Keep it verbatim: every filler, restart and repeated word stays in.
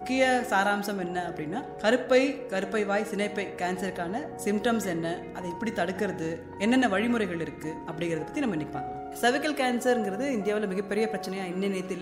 முக்கிய சாராம்சம் என்ன அப்படின்னா, கருப்பை கருப்பை வாய் சினைப்பை கேன்சருக்கான சிம்டம்ஸ் என்ன, அதை எப்படி தடுக்கிறது, என்னென்ன வழிமுறைகள் இருக்கு அப்படிங்கிறத பத்தி நம்ம இன்னைக்கு பார்க்கலாம். செர்விக்கல் கேன்சர்ங்கிறது இந்தியாவில் மிகப்பெரிய பிரச்சனையா இன்னும்